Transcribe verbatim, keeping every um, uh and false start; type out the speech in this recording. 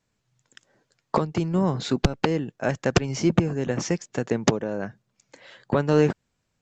Continuó su papel hasta principios de la sexta temporada, cuando dejó